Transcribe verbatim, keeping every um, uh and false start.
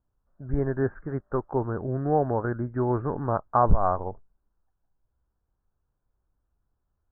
Viene descritto come un uomo religioso ma avaro.